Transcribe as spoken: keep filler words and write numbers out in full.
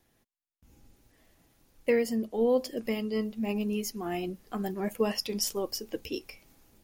There is an old, abandoned manganese mine on the northwestern slopes of the peak.